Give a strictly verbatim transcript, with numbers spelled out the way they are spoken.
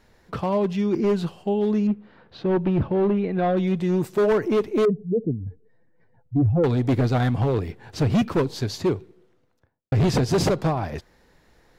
called you is holy, so be holy in all you do, for it is written, be holy because I am holy. So he quotes this too. But he says this applies.